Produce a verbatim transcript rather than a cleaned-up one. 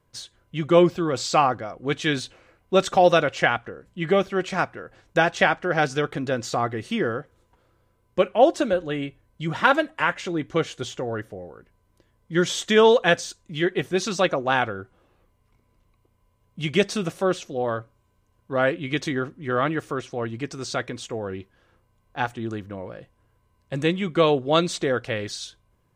you go through a saga, which is, let's call that a chapter. You go through a chapter. That chapter has their condensed saga here, but ultimately, you haven't actually pushed the story forward. You're still at, you're, if this is like a ladder, you get to the first floor, right? You get to your, you're on your first floor, you get to the second story after you leave Norway. And then you go one staircase,